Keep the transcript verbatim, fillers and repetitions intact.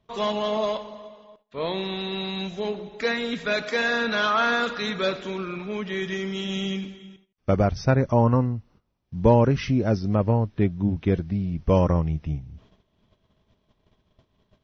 فانظر كيف كان عاقبة المجرمین. و بر سر آنان بارشی از مواد گوگردی بارانیدیم.